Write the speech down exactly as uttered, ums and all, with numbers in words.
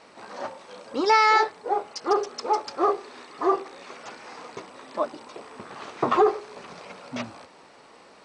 Mila! Polly.